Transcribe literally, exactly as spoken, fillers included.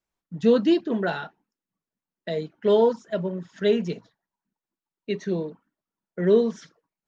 যদি তোমরা এই ক্লোজ এবং ফ্রেজের কিছু রুলস